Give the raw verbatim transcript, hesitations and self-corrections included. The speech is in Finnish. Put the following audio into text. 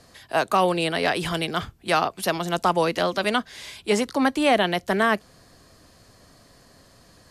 kauniina ja ihanina ja semmoisina tavoiteltavina. Ja sitten kun mä tiedän, että nämä